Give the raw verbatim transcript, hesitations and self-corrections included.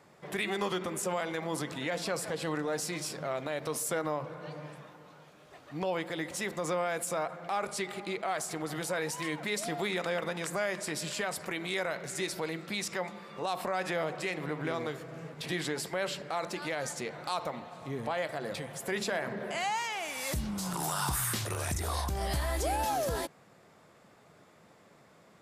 Три минуты танцевальной музыки. Я сейчас хочу пригласить э, на эту сцену новый коллектив, называется Артик и Асти. Мы записали с ними песню, вы ее, наверное, не знаете. Сейчас премьера здесь, в Олимпийском. Love Radio, День влюбленных. диджей Smash, Артик и Асти. Атом. Yeah. Поехали. Check. Встречаем. Эй! Love Radio.